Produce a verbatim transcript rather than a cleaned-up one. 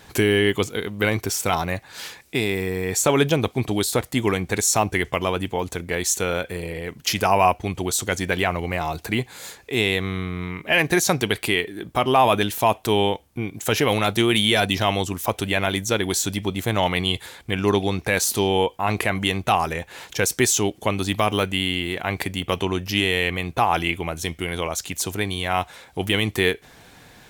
cose veramente strane. E stavo leggendo appunto questo articolo interessante che parlava di Poltergeist e citava appunto questo caso italiano come altri, e um, era interessante perché parlava del fatto, faceva una teoria diciamo sul fatto di analizzare questo tipo di fenomeni nel loro contesto anche ambientale. Cioè spesso quando si parla di anche di patologie mentali come ad esempio ne so, la schizofrenia, ovviamente